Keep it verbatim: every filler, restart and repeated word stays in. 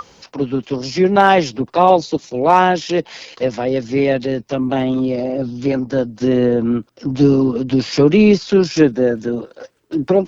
os produtos regionais, do calço, folagem, vai haver também a venda de, de, dos chouriços, de, de, pronto,